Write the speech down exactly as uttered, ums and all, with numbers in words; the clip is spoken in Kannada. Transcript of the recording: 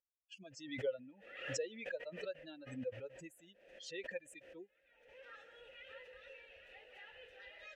ಸೂಕ್ಷ್ಮಜೀವಿಗಳನ್ನು ಜೈವಿಕ ತಂತ್ರಜ್ಞಾನದಿಂದ ವೃದ್ಧಿಸಿ ಶೇಖರಿಸಿಟ್ಟು